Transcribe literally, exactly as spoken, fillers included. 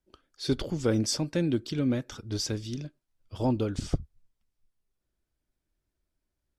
se trouve à une centaine de kilomètres de sa ville, Randolph.